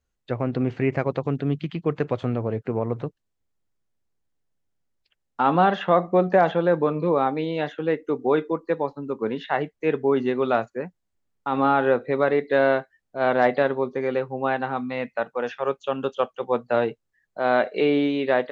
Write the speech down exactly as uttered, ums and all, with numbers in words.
যখন তুমি ফ্রি থাকো তখন তুমি কি কি করতে পছন্দ করো একটু বলো তো। আমার শখ বলতে আসলে বন্ধু, আমি আসলে একটু বই পড়তে পছন্দ করি, সাহিত্যের বই যেগুলো আছে। আমার ফেভারিট রাইটার বলতে গেলে হুমায়ুন আহমেদ, তারপরে শরৎচন্দ্র চট্টোপাধ্যায়। আহ, এই